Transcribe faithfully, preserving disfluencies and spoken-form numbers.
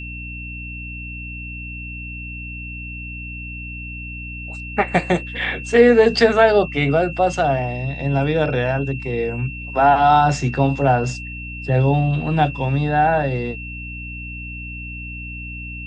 Sí, de hecho es algo que igual pasa en, en la vida real, de que vas y compras según una comida, eh,